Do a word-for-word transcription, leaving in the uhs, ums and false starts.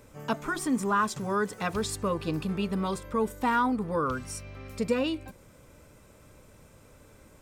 A person's last words ever spoken can be the most profound words. Today,